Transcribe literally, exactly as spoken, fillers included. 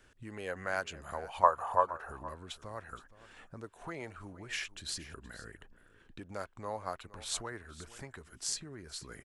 You may imagine how hard-hearted her lovers thought her, and the queen, who wished to see her married, did not know how to persuade her to think of it seriously.